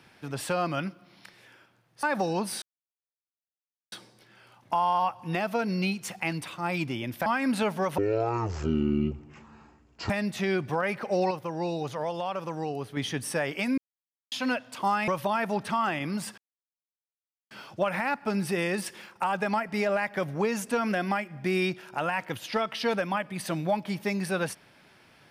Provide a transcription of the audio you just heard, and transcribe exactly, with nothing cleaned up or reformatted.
of the sermon. Revivals are never neat and tidy. In fact, times of revival tend to break all of the rules, or a lot of the rules, we should say. In passionate time, revival times, what happens is uh, there might be a lack of wisdom, there might be a lack of structure, there might be some wonky things that are